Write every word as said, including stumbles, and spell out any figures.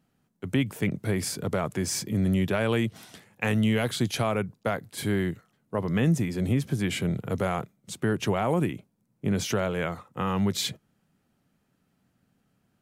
a big think piece about this in the New Daily, and you actually charted back to Robert Menzies and his position about spirituality in Australia, um, which